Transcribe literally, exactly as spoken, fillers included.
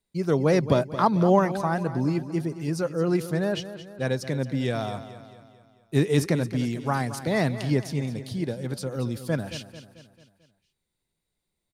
either way, but I'm more inclined to believe if it is an early finish that it's going to be a, it's going to be Ryan Spann guillotining Nikita if it's an early finish.